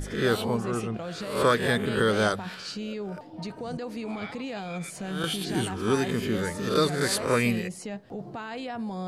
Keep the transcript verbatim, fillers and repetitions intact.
So I can't compare that. De quando eu vi uma criança que já na fase de adolescência, o pai e a mãe